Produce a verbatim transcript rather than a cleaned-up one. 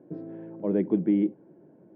or they could be